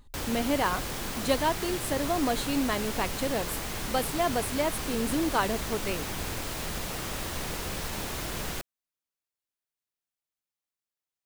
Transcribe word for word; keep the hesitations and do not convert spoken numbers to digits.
मेहरा जगातील सर्व machine manufacturers बसल्याबसल्याच पिंजून काढत होते.